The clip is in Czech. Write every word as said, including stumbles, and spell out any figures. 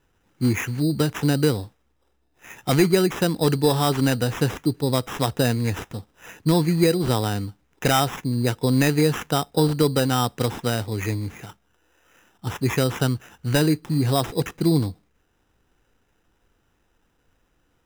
již vůbec nebylo. A viděl jsem od Boha z nebe sestupovat svaté město, Nový Jeruzalém, krásný jako nevěsta ozdobená pro svého ženicha. A slyšel jsem veliký hlas od trůnu.